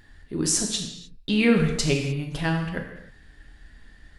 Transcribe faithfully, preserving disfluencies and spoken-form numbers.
It was such an irritating encounter.